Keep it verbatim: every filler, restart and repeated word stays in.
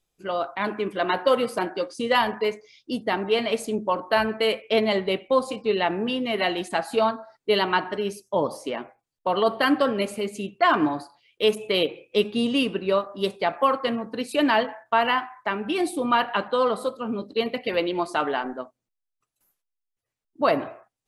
antiinflamatorios, antioxidantes, y también es importante en el depósito y la mineralización de la matriz ósea. Por lo tanto, necesitamos este equilibrio y este aporte nutricional para también sumar a todos los otros nutrientes que venimos hablando. Bueno,